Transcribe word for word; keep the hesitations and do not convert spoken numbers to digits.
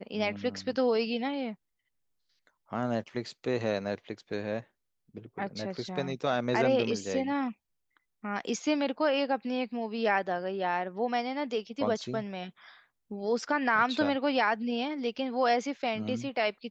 Netflix पे हम्म। तो होएगी ना ये? हाँ नेटफ्लिक्स पे है, नेटफ्लिक्स पे है। बिल्कुल, अच्छा नेटफ्लिक्स पे अच्छा। नहीं तो अरे अमेजन पे मिल इससे जाएगी। ना, हाँ इससे मेरे को एक अपनी एक मूवी याद आ गई यार, वो मैंने ना देखी थी कौन सी? बचपन में। वो उसका नाम तो अच्छा। मेरे को याद नहीं है, लेकिन वो ऐसी हम्म। फैंटेसी टाइप की